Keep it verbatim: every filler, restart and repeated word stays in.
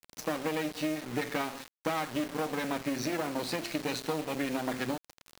велејќи дека таа ги проблематизира носечките столбови на Македонија